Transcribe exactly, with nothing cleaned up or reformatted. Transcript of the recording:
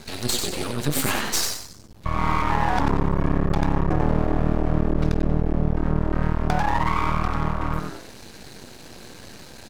in this video with a fries.